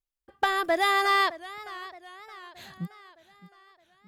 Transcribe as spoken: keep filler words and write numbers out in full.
ba ba da da